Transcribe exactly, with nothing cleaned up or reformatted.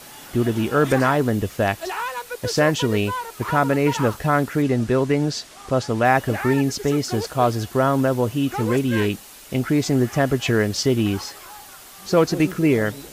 due to the urban island effect. Essentially, the combination of concrete and buildings, plus the lack of green spaces causes ground-level heat to radiate, increasing the temperature in cities. So to be clear,